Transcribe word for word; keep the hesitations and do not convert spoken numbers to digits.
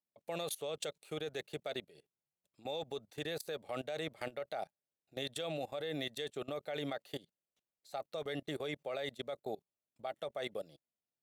ଆପଣ ସ୍ୱଚକ୍ଷୁରେ ଦେଖିପାରିବେ, ମୋ ବୁଦ୍ଧିରେ ସେ ଭଣ୍ଡାରୀ ଭାଣ୍ଡଟା ନିଜ ମୁହଁରେ ନିଜେ ଚୂନକାଳି ମାଖି ସାତବେଣ୍ଟି ହୋଇ ପଳାଇ ଯିବାକୁ ବାଟ ପାଇବନି ।